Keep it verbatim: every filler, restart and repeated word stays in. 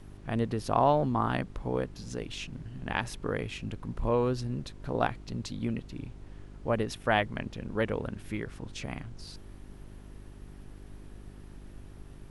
and it is all my poetization and aspiration to compose and to collect into unity what is fragment and riddle and fearful chance.